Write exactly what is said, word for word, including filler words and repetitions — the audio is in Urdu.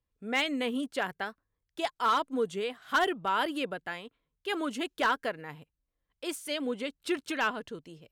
میں نہیں چاہتا کہ آپ مجھے ہر بار یہ بتائیں کہ مجھے کیا کرنا ہے۔ اس سے مجھے چڑچڑاہٹ ہوتی ہے۔